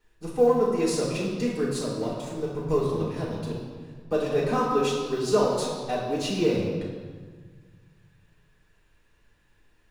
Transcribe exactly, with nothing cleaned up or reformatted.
The form of the assumption differed somewhat from the proposal of Hamilton, but it accomplished the result at which he aimed.